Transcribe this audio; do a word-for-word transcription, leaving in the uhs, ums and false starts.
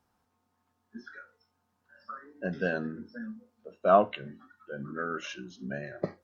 And then the falcon that nourishes man.